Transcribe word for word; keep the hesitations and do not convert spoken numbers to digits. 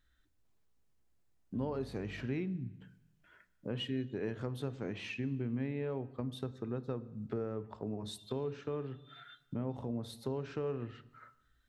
ناقص عشرين. ماشي، خمسة في عشرين بمية، وخمسة في تلاتة ب- بخمستاشر. مية وخمستاشر.